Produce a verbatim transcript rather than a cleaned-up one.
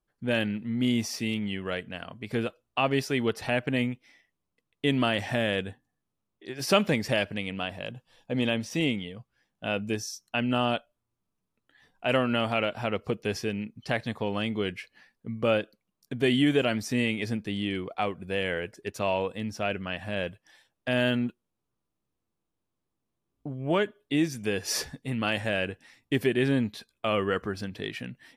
than me seeing you right now, because obviously what's happening in my head, something's happening in my head. I mean, I'm seeing you. Uh, this, I'm not, I don't know how to, how to put this in technical language, but the you that I'm seeing isn't the you out there. It's, it's all inside of my head. And what is this in my head if it isn't a representation?